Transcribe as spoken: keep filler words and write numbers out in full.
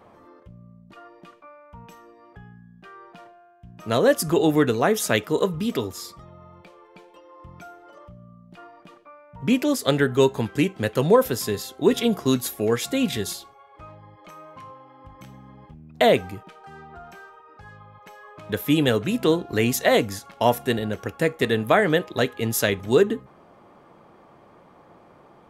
Now let's go over the life cycle of beetles. Beetles undergo complete metamorphosis, which includes four stages. Egg. The female beetle lays eggs, often in a protected environment like inside wood,